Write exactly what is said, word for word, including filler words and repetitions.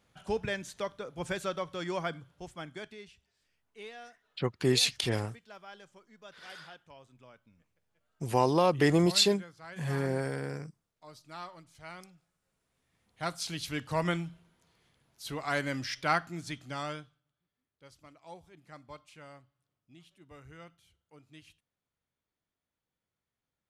Koblenz, Doktor, Professor Doktor Joachim Hofmann-Göttich. Çok değişik ya. Vallahi benim için ee... herzlich willkommen zu einem starken Signal, das man auch in Kambodscha nicht überhört und nicht